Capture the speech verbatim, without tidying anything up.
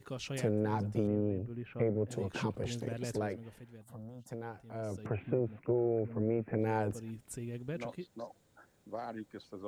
to not be able to accomplish things, like for me to not uh, pursue school, for me to not... No, no. Várjuk ezt az